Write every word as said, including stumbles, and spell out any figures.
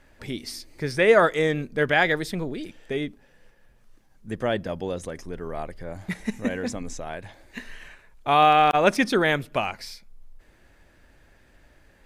piece because they are in their bag every single week. They they probably double as like Literotica writers on the side. Uh, let's get to Rams Bucks.